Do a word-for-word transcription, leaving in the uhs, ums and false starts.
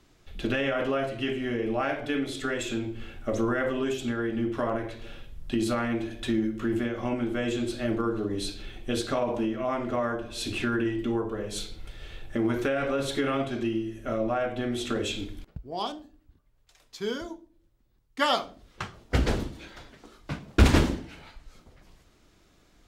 Today I'd like to give you a live demonstration of a revolutionary new product designed to prevent home invasions and burglaries. It's called the OnGuard Security Door Brace. And with that, let's get on to the uh, live demonstration. One, two, go!